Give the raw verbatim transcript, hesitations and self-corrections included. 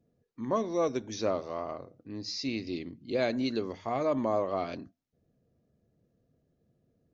Meṛṛa deg uzaɣaṛ n Sidim, yeɛni lebḥer amerɣan.